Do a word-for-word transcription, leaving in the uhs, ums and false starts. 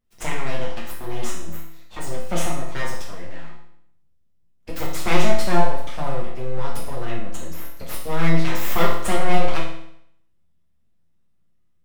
Generated explanations has an official repository now. It's a treasure trove of code in multiple languages, exploring how self-generated